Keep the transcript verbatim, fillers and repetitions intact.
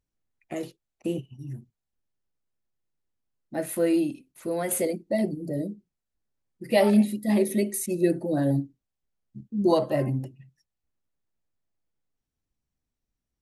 É terrível. Mas foi, foi uma excelente pergunta, né? Porque a gente fica reflexível com ela. Boa pergunta.